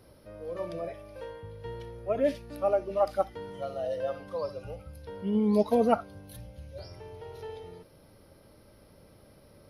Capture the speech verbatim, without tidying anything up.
Ora muore. Muore? Salah gumraka. Salah ya muka wajahmu. Hmm, muka wajah.